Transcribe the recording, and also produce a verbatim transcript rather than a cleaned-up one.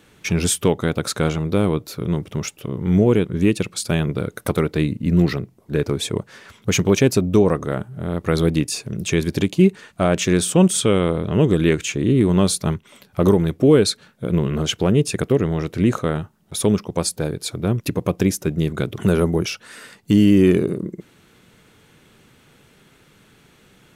очень жестокая, так скажем, да, вот, ну, потому что море, ветер постоянно, да, который-то и, и нужен для этого всего. В общем, получается дорого производить через ветряки, а через солнце намного легче. И у нас там огромный пояс, ну, на нашей планете, который может лихо солнышку подставиться, да, типа по триста дней в году, даже больше. И